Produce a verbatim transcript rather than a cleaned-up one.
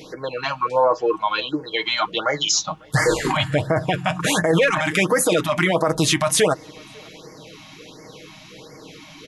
per me non è una nuova forma, ma è l'unica che io abbia mai visto. È vero, perché questa è la tua prima partecipazione.